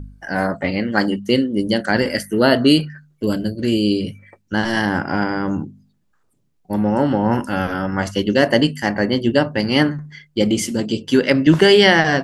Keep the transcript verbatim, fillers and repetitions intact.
uh, pengen lanjutin jenjang karir S dua di luar negeri. Nah, um, ngomong-ngomong, uh, Mas Jay juga tadi katanya juga pengen jadi sebagai Q M juga ya.